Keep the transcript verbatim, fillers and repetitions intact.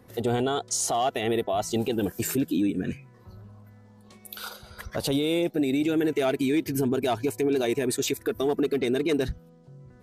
जो है ना सात है मेरे पास जिनके अंदर मिट्टी फिल की हुई है मैंने। अच्छा, ये पनीरी जो है मैंने तैयार की हुई थी दिसंबर के आखिरी हफ्ते में लगाई थी। अब इसको शिफ्ट करता हूँ अपने कंटेनर के अंदर